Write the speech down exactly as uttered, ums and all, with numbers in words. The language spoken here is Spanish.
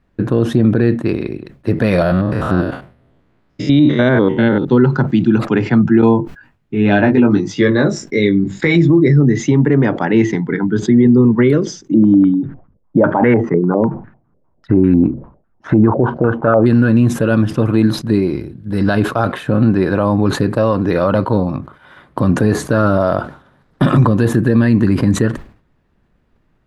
todo siempre te, te pega, ¿no? Ah, Sí, claro, claro. Todos los capítulos, por ejemplo, eh, ahora que lo mencionas, en Facebook es donde siempre me aparecen. Por ejemplo, estoy viendo un Reels y, y aparecen, ¿no? sí, sí, yo justo estaba viendo en Instagram estos reels de, de live action de Dragon Ball Z, donde ahora con, con toda esta, con todo este tema de inteligencia